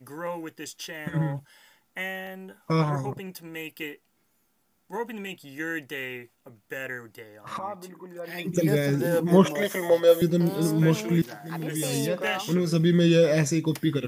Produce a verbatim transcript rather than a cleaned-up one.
grow with this channel, and uh, we're hoping to make it. We're hoping to make your day a better day on YouTube. Mostly film में अभी तो mostly उन्हें सभी में ये ऐसे ही copy कर